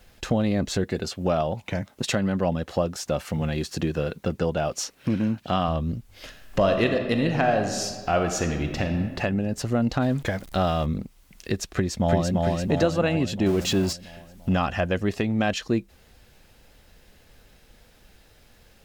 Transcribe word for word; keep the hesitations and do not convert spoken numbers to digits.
twenty amp circuit as well. Okay. I was trying to remember all my plug stuff from when I used to do the, the build outs. Mm-hmm. Um, but it, and it has, I would say maybe ten, ten minutes of runtime. Okay. Um, it's pretty small. Pretty small, and pretty small it does what I need to do, which is not have everything magically